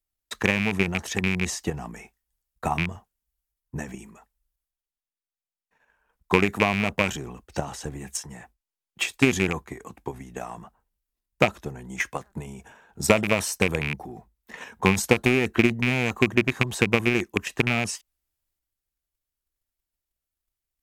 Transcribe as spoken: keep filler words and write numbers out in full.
s krémově natřenými stěnami. Kam? Nevím. Kolik vám napařil, ptá se věcně. Čtyři roky, odpovídám. Tak to není špatný. Za dva jste venku. Konstatuje klidně, jako kdybychom se bavili o čtrnáct